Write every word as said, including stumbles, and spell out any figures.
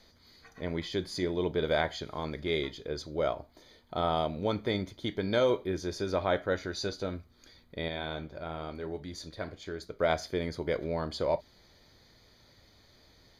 and we should see a little bit of action on the gauge as well. Um, one thing to keep in note is this is a high pressure system, and um, there will be some temperatures. The brass fittings will get warm, so I'll